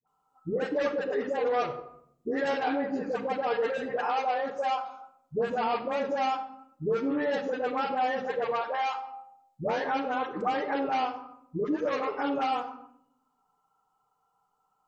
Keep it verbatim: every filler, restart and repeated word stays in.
ya kyautata isarwar tsira da aminci tabbata a gare shi da halayensa da sahabbansa da zuriyarsa da matayensa gaba ɗaya bayan Allah bayan Allah mu ji tsoron Allah